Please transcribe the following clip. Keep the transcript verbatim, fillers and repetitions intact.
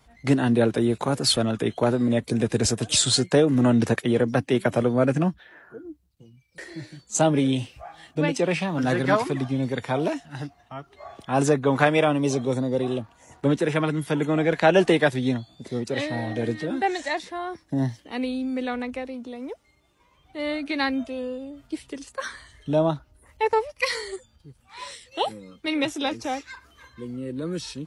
ግን አንድ ያልጠየቅኳት እሷን አልጠየቅኳትም ምን ያክል እንደተደሰተች እሱ ስታየው ምን እንደተቀየረባት ጠይቃታለሁ ማለት ነው። ሳምሪ በመጨረሻ መናገር የምትፈልጊው ነገር ካለ? አልዘጋውም፣ ካሜራውንም የዘጋሁት ነገር የለም። በመጨረሻ ማለት የምትፈልገው ነገር ካለ ልጠይቃት ብዬ ነው። በመጨረሻ ደረጃ በመጨረሻ እኔ የምለው ነገር የለኝም፣ ግን አንድ ጊፍት ልስጣ። ለማ ለቶፊቅ ምን ይመስላችኋል? ለኛ ለምሽ